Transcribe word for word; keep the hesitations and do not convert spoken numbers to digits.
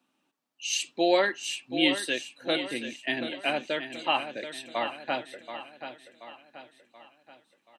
Sports, Sports music, cooking, music, and, and other topics are covered.